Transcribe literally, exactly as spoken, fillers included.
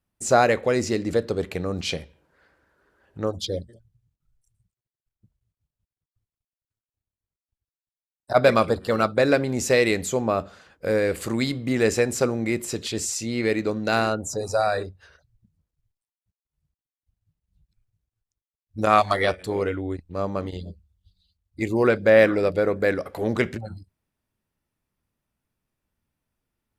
Pensare a quale sia il difetto perché non c'è. Non c'è. Vabbè, ma perché è una bella miniserie, insomma, eh, fruibile, senza lunghezze eccessive, ridondanze, sai? No, ma che attore lui, mamma mia. Il ruolo è bello, davvero bello. Comunque il primo...